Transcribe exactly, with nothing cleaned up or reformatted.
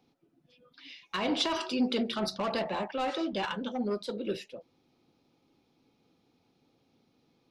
Ein Schacht dient dem Transport der Bergleute, der andere nur zur Belüftung.